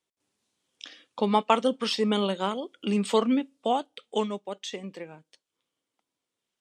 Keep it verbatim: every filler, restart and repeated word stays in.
Com a part del procediment legal, l'informe pot o no pot ser entregat.